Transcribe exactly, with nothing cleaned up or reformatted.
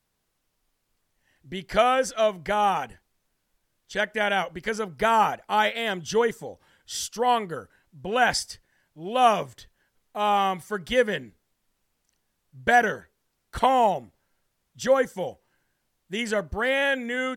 Because of God. Check that out. Because of God, I am joyful, stronger, blessed, loved, um, forgiven, better, calm, joyful. These are brand new